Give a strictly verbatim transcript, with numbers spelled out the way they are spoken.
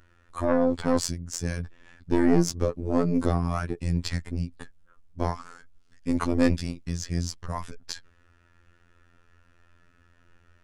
Karl Tausig said, "There is but one God in technique, Bach, and Clementi is his prophet."